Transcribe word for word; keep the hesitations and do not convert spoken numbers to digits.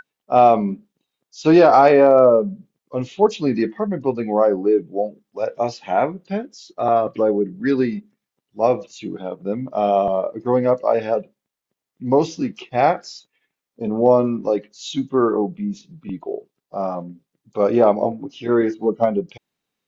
Um, so yeah, I uh, unfortunately the apartment building where I live won't let us have pets, uh, but I would really love to have them. Uh, growing up, I had mostly cats and one like super obese beagle. Um, but yeah, I'm, I'm curious what kind of pet.